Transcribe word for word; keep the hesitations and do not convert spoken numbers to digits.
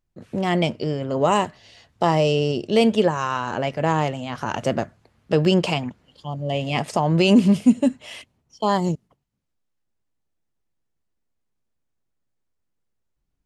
งานอย่างอื่นหรือว่าไปเล่นกีฬาอะไรก็ได้อะไรเงี้ยค่ะอาจจะแบบไปวิ่งแข่งมาราธอนอะไรเงี้ยซ้อมวิ่งใช่